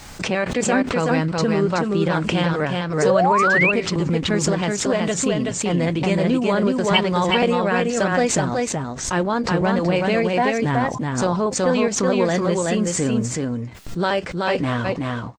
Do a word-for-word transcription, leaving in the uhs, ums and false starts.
Characters are programmed to move our feet on camera. So in order to depict movement, Ursula has to end a scene and then begin a new one with us having already arrived someplace else. I want to run away very fast now, so hopefully Ursula will end this scene soon. Like, like now.